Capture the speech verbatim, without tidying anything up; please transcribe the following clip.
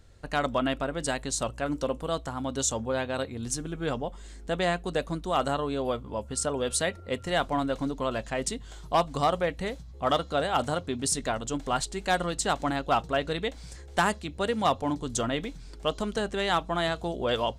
card बनाई पारे जहाँकि सरकार तरफ ताहा सब जगार एलिजिबल भी हम तेज यहाँ देखूँ आधार ये ऑफिशियल वेबसाइट एथिरे आपण देखूँ कौन लिखाई अब घर बैठे ऑर्डर करे आधार पीवीसी कार्ड जो प्लास्टिक कार्ड रही है आपड़ यहाँ अप्लाई करेंगे ताहा किपरि मु आपको जनइबी प्रथम तो ये आपड़ यहाँ